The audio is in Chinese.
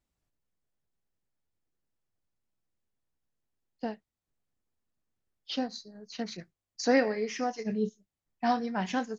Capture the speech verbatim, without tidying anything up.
对，确实确实。所以我一说这个例子，然后你马上就